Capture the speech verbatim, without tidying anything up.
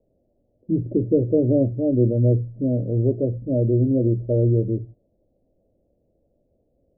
Puisque certains enfants de la nation ont vocation à devenir des travailleurs de